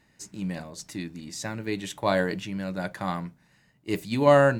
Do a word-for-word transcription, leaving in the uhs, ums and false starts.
emails to the sound of ages choir at gmail dot com. If you are